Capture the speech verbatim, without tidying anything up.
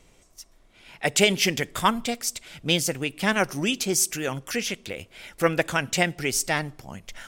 Attention to context means that we cannot read history uncritically from the contemporary standpoint